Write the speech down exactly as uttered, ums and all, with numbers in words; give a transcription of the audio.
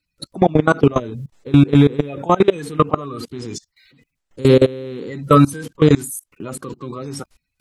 es como muy natural. El, el, el acuario es solo para los peces. Eh, entonces, pues las tortugas están